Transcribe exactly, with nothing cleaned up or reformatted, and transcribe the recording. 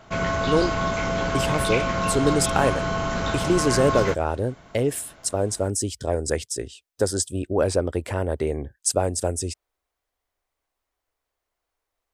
Nun, ich hoffe, zumindest eine. Ich lese selber gerade elf zweiundzwanzig dreiundsechzig. Das ist wie U S-Amerikaner den zweiundzwanzig